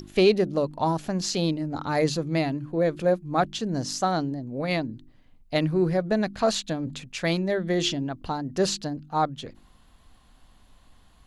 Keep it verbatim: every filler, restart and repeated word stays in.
faded look often seen in the eyes of men who have lived much in the sun and wind, and who have been accustomed to train their vision upon distant objects.